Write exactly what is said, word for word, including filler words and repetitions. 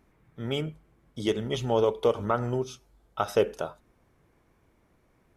Mint y el mismo doctor Magnus acepta.